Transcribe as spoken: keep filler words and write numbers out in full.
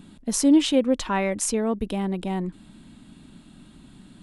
As soon as she had retired, Cyril began again.